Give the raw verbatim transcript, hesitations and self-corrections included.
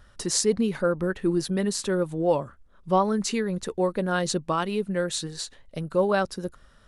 to Sidney Herbert, who was Minister of War, volunteering to organize a body of nurses and go out to the